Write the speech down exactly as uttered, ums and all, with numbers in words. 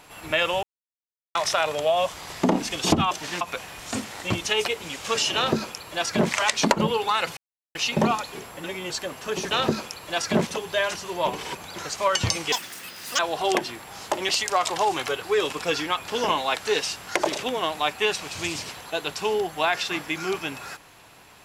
metal outside of the wall. It's going to stop it. Then you take it and you push it up, and that's going to fracture the little line of sheetrock, and then you're just going to push it up, and that's going to tool down into the wall as far as you can get. That will hold you, and your sheetrock will hold me, but it will because you're not pulling on it like this. You're pulling on it like this, which means that the tool will actually be moving